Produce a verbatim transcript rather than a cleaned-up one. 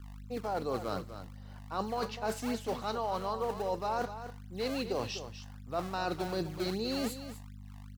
می‌پردازند، اما کسی سخن آنان را باور نمی داشت و مردم ونیز